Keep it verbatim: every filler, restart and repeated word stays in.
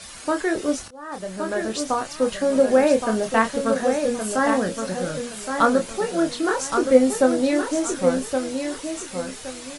Margaret was glad that her mother's thoughts were turned away from the fact of her husband's silence to her, on the point which must have been so near his heart.